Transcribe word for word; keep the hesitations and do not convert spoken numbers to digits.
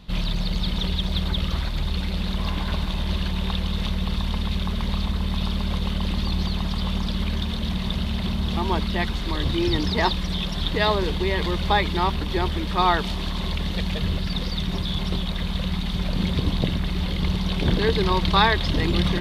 I'm gonna text Mardine and tell, tell her that we had, we're fighting off the jumping carp. There's an old fire extinguisher.